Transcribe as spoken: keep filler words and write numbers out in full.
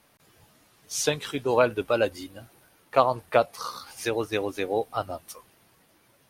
cinq rue d'Aurelle de Baladine, quarante-quatre, zéro zéro zéro à Nantes